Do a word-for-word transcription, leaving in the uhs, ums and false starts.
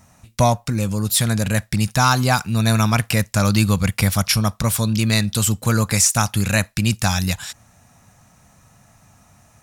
hop, l'evoluzione del rap in Italia. Non è una marchetta, lo dico perché faccio un approfondimento su quello che è stato il rap in Italia